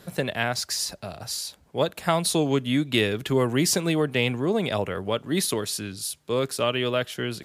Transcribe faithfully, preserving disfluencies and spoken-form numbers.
Jonathan asks us, what counsel would you give to a recently ordained ruling elder? What resources, books, audio lectures,